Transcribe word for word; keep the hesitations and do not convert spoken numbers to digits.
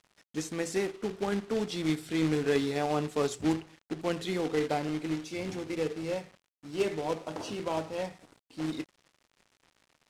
जिसमें से two point two G B free मिल रही है on first boot. Two point three हो गई, डायनामिकली चेंज होती रहती है। ये बहुत अच्छी बात है कि